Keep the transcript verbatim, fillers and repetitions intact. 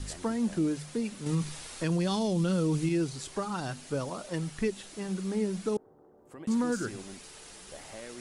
sprang to his feet, and, and we all know he is a spry fella, and pitched into me as though murder.